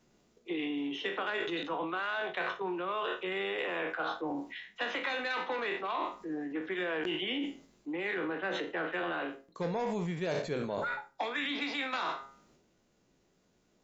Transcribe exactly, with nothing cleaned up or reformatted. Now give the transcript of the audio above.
Et c'est pareil, j'ai Dorman, Khartoum Nord et euh, Khartoum. Ça s'est calmé un peu maintenant, euh, depuis le midi, mais le matin c'était infernal. Comment vous vivez actuellement? On vit difficilement.